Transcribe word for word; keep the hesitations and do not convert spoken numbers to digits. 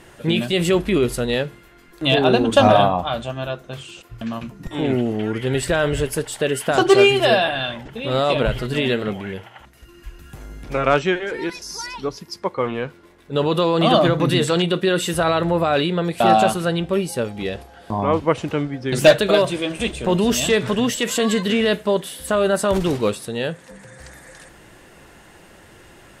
Nikt nie wziął piły, co nie? Nie, Kurde. ale Jamera. A, Jamera też nie mam. Kurde, myślałem, że C cztery starcza. To drillem! No dobra, to drillem robimy. Na razie jest dosyć spokojnie. No bo do, oni o, dopiero, bo wiesz, oni dopiero się zaalarmowali, mamy chwilę Ta. czasu zanim policja wbije. O. No właśnie tam widzę już. Dlatego życiu, podłóżcie, podłóżcie wszędzie drille pod całe, na całą długość, co nie?